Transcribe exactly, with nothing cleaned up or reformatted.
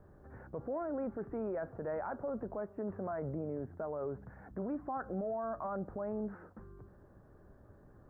Before I leave for C E S today, I posed a question to my D-News fellows. Do we fart more on planes?